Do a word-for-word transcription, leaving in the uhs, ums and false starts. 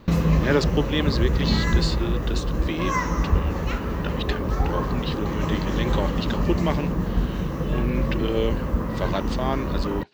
Ja, das Problem ist wirklich, das, das tut weh und äh, da habe ich keinen Bock drauf und ich will mir den Lenker auch nicht kaputt machen. Und äh, Fahrradfahren, also